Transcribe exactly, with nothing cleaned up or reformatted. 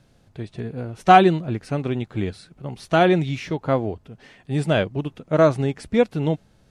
То есть э, Сталин Александра Никлеса, потом Сталин еще кого-то. Не знаю, будут разные эксперты, но